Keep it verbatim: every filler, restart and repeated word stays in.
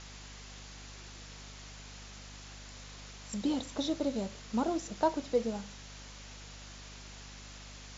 сбер скажи привет маруся как у тебя дела